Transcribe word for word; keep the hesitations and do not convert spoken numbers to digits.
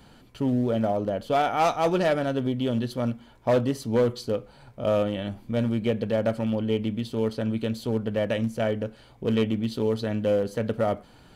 true and all that. So I, I, I will have another video on this one, how this works uh, uh, you know, when we get the data from OnlyDB source, and we can sort the data inside OnlyDB source and uh, set the prop